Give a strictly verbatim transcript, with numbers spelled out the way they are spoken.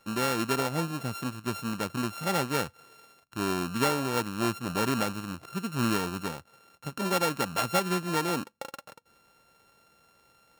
근데 이대로 한숨 잤으면 좋겠습니다. 근데 희한하게 그 미장해가지고 누워있으면 머리 만져주면 되게 졸려요. 그죠? 가끔가다 이제 마사지 해주면은